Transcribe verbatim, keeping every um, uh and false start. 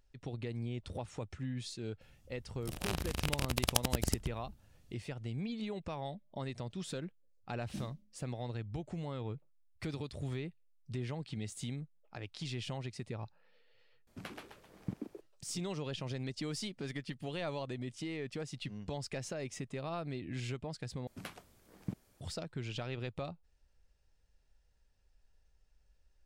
pour gagner trois fois plus, euh, être complètement indépendant, et cetera. Et faire des millions par an en étant tout seul, à la fin, ça me rendrait beaucoup moins heureux que de retrouver des gens qui m'estiment, avec qui j'échange, et cetera. Sinon, j'aurais changé de métier aussi, parce que tu pourrais avoir des métiers, tu vois, si tu mmh. penses qu'à ça, et cetera. Mais je pense qu'à ce moment, c'est pour ça que j'arriverai pas